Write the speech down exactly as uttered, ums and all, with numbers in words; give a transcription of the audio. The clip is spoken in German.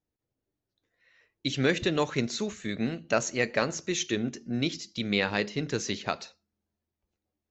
Ich möchte noch hinzufügen, dass er ganz bestimmt nicht die Mehrheit hinter sich hat.